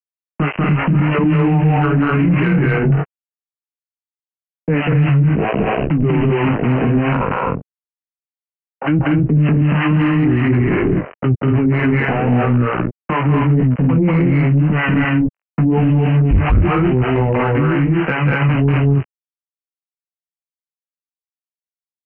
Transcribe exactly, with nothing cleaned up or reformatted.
no longer needed. And no longer. And no longer. Probably